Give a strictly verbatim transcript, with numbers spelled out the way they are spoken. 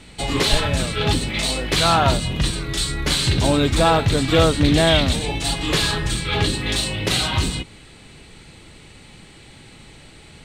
Damn. Only God. Only God can judge me now.